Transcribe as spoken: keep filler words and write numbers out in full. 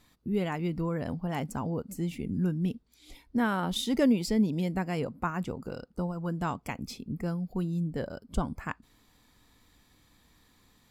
越来越多人会来找我咨询论命。那十个女生里面大概有八九个都会问到感情跟婚姻的状态。